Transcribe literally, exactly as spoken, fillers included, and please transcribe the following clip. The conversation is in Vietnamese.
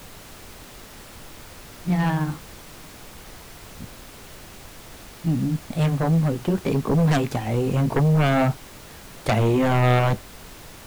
Dạ. Ừ, em cũng hồi trước thì em cũng hay chạy, em cũng ờ, chạy ờ,